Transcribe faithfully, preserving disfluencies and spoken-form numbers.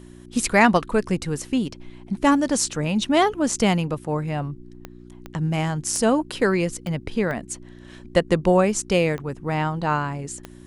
He scrambled quickly to his feet and found that a strange man was standing before him, a man so curious in appearance that the boy stared with round eyes.